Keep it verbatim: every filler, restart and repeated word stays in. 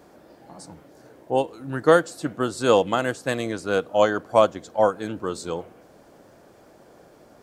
Awesome. Well, in regards to Brazil, my understanding is that all your projects are in Brazil.